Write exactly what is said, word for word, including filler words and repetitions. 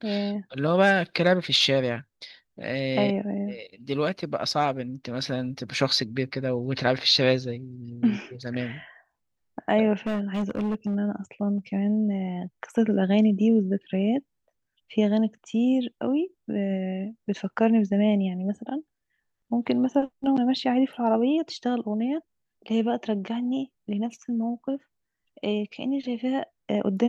ياه! اللي هو بقى الكلاب في الشارع. آه، أيوه، أيوه. دلوقتي بقى صعب ان انت مثلا تبقى شخص كبير كده وتلعب في الشارع زي زمان. أيوه فعلًا، عايزة أقول لك إن أنا أصلًا كمان آه، قصة الأغاني دي والذكريات، في أغاني كتير أوي آه، بتفكرني بزمان. يعني مثلًا ممكن مثلا وأنا ماشية عادي في العربية تشتغل أغنية اللي هي بقى ترجعني لنفس الموقف، آه، كأني شايفاها آه، قدامي